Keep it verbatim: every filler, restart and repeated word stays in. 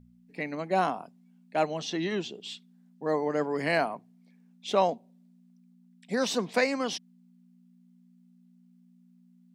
the kingdom of God. God wants to use us, wherever, whatever we have. So, here's some famous